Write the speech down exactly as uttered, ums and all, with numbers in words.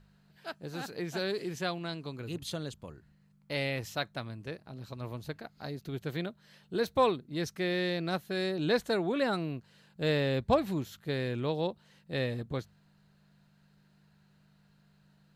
Eso es, esa, esa una en concreto. Gibson Les Paul. Exactamente, Alejandro Fonseca, ahí estuviste fino. Les Paul, y es que nace Lester William eh, Poifus, que luego, eh, pues